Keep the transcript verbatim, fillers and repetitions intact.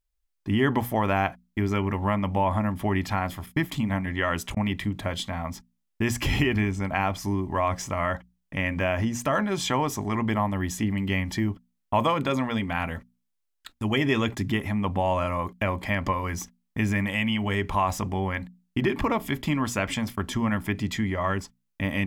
The year before that, he was able to run the ball one hundred forty times for fifteen hundred yards, twenty-two touchdowns. This kid is an absolute rock star, and uh, he's starting to show us a little bit on the receiving game too, although it doesn't really matter. The way they look to get him the ball at El Campo is, is in any way possible, and he did put up fifteen receptions for two hundred fifty-two yards and, and